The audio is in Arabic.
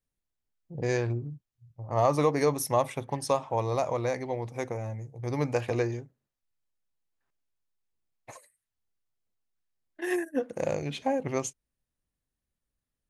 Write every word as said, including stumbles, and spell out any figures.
ايه ال... انا عاوز اجاوب اجابه بس ما اعرفش هتكون صح ولا لا، ولا هي اجابه مضحكه يعني. الهدوم الداخليه. آه، مش عارف يا اسطى.